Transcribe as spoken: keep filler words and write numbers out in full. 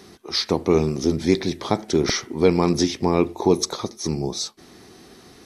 Stoppeln sind wirklich praktisch, wenn man sich mal kurz kratzen muss.